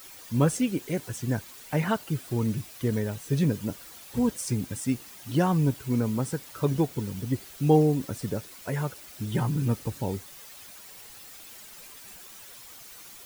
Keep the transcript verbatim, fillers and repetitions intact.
ꯃꯁꯤꯒꯤ ꯑꯦꯞ ꯑꯁꯤꯅ ꯑꯩꯍꯥꯛꯀꯤ ꯐꯣꯟꯒꯤ ꯀꯦꯃꯦꯔꯥ ꯁꯤꯖꯤꯟꯅꯗꯨꯅ ꯄꯣꯠꯁꯤꯡ ꯑꯁꯤ ꯌꯥꯝꯅ ꯊꯨꯅ ꯃꯁꯛ ꯈꯪꯗꯣꯛꯄ ꯉꯝꯕꯒꯤ ꯃꯑꯣꯡ ꯑꯁꯤꯗ ꯑꯩꯍꯥꯛ ꯌꯥꯝꯅ ꯉꯛꯄ ꯐꯥꯎꯏ ꯫